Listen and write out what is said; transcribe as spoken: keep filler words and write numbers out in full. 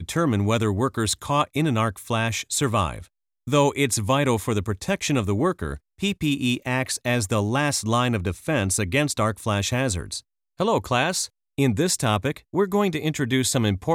determine whether workers caught in an arc flash survive. Though it's vital for the protection of the worker, P P E acts as the last line of defense against arc flash hazards. Hello, class! In this topic, we're going to introduce some important